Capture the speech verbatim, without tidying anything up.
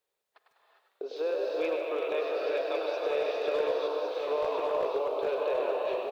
That will protect the upstairs rooms from water damage.